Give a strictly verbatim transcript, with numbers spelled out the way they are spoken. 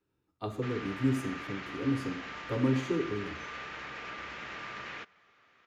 ꯑꯐꯕ ꯔꯤꯚ꯭ꯌꯨꯁꯤꯡ ꯐꯪꯈꯤ ꯑꯃꯁꯨꯡ ꯀꯝꯃꯔꯁꯤꯌꯦꯜ ꯑꯣꯏꯅ